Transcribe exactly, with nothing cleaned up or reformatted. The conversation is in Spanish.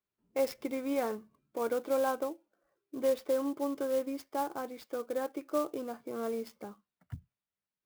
Escribían, por otro lado, desde un punto de vista aristocrático y nacionalista.